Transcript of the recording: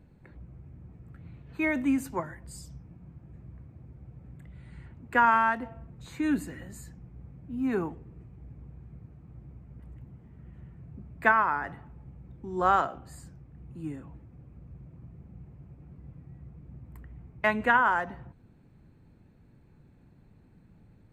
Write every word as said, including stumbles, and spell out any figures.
Hear these words. God chooses you. God loves you. And God